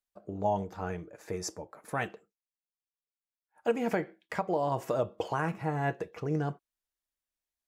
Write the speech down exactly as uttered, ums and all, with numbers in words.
longtime Facebook friend. And we have a couple of uh, blackhead cleanup.